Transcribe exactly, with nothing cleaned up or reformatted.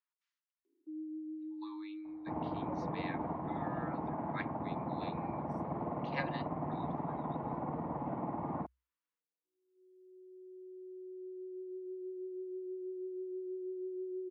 Following the Kingsman are the right winglings cabinet goes for off.